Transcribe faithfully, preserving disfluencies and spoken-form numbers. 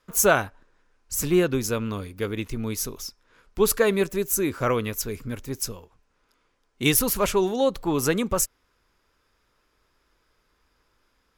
Отца! Следуй за мной, говорит ему Иисус. Пускай мертвецы хоронят своих мертвецов. Иисус вошел в лодку, за ним последовал